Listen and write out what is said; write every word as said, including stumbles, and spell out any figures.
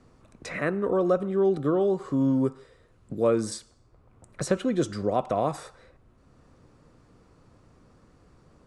ten or eleven year old girl who was essentially just dropped off